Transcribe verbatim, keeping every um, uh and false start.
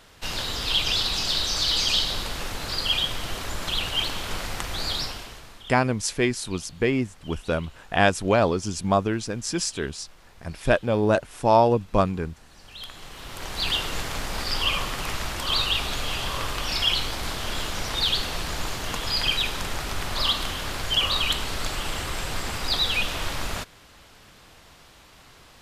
Ghanim's face was bathed with them, as well as his mother's and sister's, and Fetnah let fall abundant.